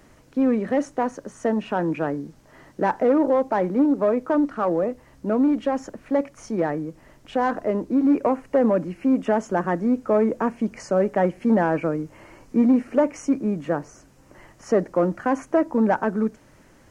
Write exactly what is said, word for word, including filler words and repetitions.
kiuj restas senŝanĝaj. La eŭropaj lingvoj kontraŭe nomiĝas flekciaj, ĉar en ili ofte modifiĝas la radikoj, afiksoj kaj finaĵoj. Ili fleksiiĝas. Sed kontraste kun la aglutinoj